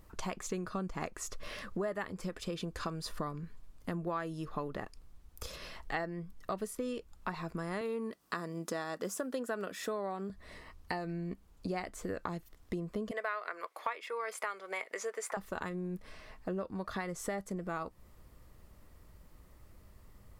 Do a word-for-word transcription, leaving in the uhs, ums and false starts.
text in context, where that interpretation comes from and why you hold it. Um, obviously, I have my own, and uh, there's some things I'm not sure on um, yet that I've been thinking about. I'm not quite sure where I stand on it. There's other stuff that I'm a lot more kind of certain about.